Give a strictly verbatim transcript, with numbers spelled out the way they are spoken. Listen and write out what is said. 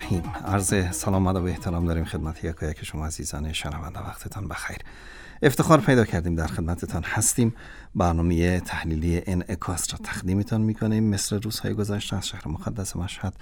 رحیم. عرض سلام و احترام داریم خدمت یک و یک شما عزیزان شنونده. وقتتان بخیر. افتخار پیدا کردیم در خدمتتان هستیم. برنامه تحلیلی انعکاس را تقدیمتان میکنیم مثل روزهای گذشته از شهر مقدس مشهد